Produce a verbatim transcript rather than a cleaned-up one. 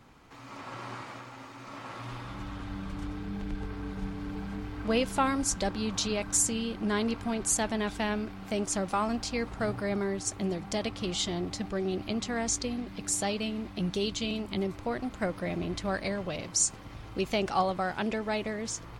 Wave Farms W G X C ninety point seven F M thanks our volunteer programmers and their dedication to bringing interesting, exciting, engaging, and important programming to our airwaves. We thank all of our underwriters,